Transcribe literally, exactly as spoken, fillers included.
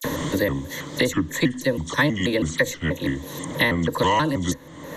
them. They should treat them kindly and affectionately, and the Quran